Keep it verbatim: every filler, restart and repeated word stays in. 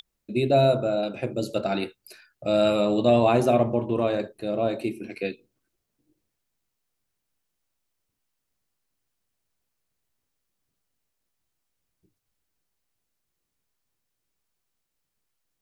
جديدة ب- بحب أثبت عليها. آه، وده وعايز أعرف برضو رأيك رأيك إيه في الحكاية دي؟